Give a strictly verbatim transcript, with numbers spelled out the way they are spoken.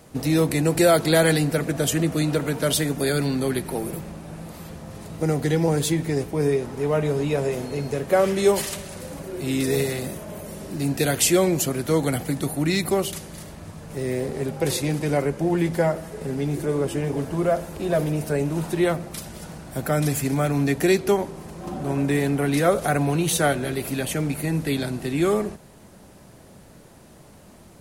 Sentido que no quedaba clara la interpretación y podía interpretarse que podía haber un doble cobro. Bueno, queremos decir que después de, de varios días de, de intercambio y de, de interacción, sobre todo con aspectos jurídicos, eh, el presidente de la República, el ministro de Educación y Cultura y la ministra de Industria acaban de firmar un decreto donde en realidad armoniza la legislación vigente y la anterior.